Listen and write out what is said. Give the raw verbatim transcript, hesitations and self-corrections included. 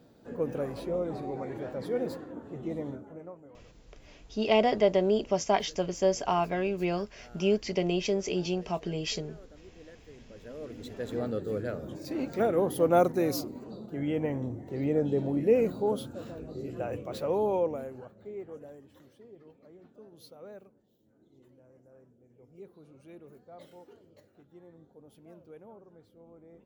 He added that the need for such services are very real due to the nation's aging population. Sí, claro, son artes que vienen, que vienen de muy lejos, la del payador, la del huasquero, la del yuyero, hay todo un saber, la de, la de los viejos yuyeros de campo que tienen un conocimiento enorme sobre